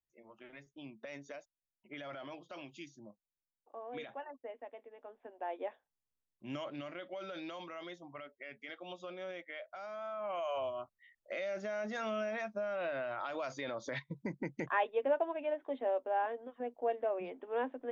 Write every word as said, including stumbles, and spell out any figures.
emociones intensas, y la verdad me gusta muchísimo. Oh, Mira, ¿y cuál es esa que tiene con Zendaya? No, no recuerdo el nombre ahora mismo, pero que tiene como un sonido de que, oh, ella ya no debería estar, algo así, no sé. Ay, yo creo como que yo lo he escuchado, pero ahora no recuerdo bien. Tú me vas a tener